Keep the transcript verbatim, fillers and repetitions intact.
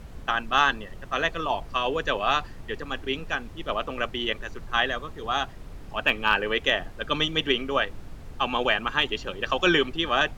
การบ้านเนี่ย ก็ตอนแรกก็หลอกเขาว่าจะแบบว่า เดี๋ยวจะมาดริงก์กันที่แบบว่าตรงระเบียง แต่สุดท้ายแล้วก็คือว่า ขอแต่งงานเลยไว้ยแก แล้วก็ไม่ ไม่ดริงก์ด้วย เอามา แหวนมาให้เฉย ๆ แต่เขาก็ลืมที่แบบว่า